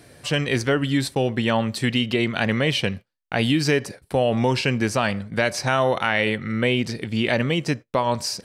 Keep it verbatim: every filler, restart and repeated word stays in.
Option is very useful beyond two D game animation. I use it for motion design. That's how I made the animated parts